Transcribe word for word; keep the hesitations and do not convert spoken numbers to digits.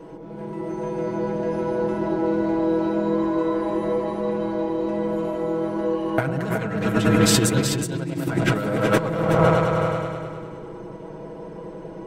System manufacturer.